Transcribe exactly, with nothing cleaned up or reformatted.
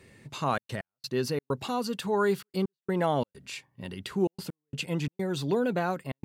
Podcast is a repository for industry knowledge and a tool through which engineers learn about and